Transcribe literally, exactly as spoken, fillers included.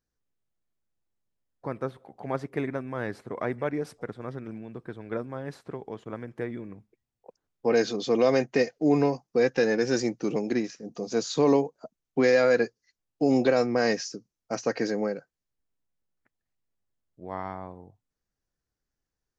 ¿Cuántas, co- cómo así que el gran maestro? ¿Hay varias personas en el mundo que son gran maestro o solamente hay uno? Por eso, solamente uno puede tener ese cinturón gris. Entonces, solo puede haber un gran maestro hasta que se muera. Wow.